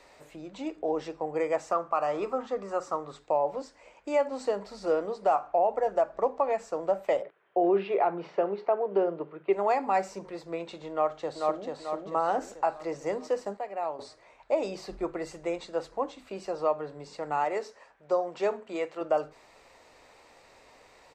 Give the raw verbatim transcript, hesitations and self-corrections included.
F I D, hoje Congregação para a Evangelização dos Povos, e há duzentos anos da Obra da Propagação da Fé. Hoje a missão está mudando, porque não é mais simplesmente de norte a sul, norte a sul norte mas a, sul, a trezentos e sessenta graus. É isso que o presidente das Pontifícias Obras Missionárias, Dom Gian Pietro Dal